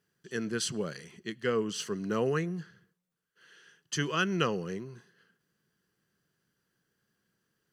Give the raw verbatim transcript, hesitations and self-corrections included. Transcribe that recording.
in this way. It goes from knowing to unknowing